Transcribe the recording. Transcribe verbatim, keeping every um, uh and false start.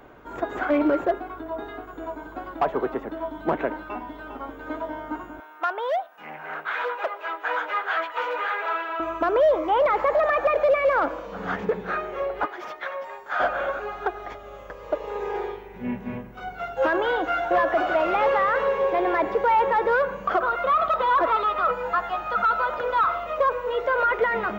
సాయమా sir? Ashok వచ్చేసాడు, మాట్లాడు. Mummy mummy నేను అశోక్తో మాట్లాడుతున్నాను. మమ్మీ నువ్వు అక్కడికి వెళ్ళాక నన్ను మర్చిపోయా కాదు. ఉత్తరానికి దేవత లేదు, నాకెంత కోపం వచ్చిందో. నీతో మాట్లాడినా